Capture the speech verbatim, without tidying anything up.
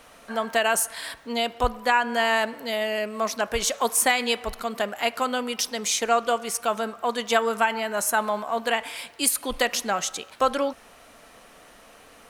Będą teraz poddane, można powiedzieć, ocenie pod kątem ekonomicznym, środowiskowym, oddziaływania na samą Odrę i skuteczności. Po drugie,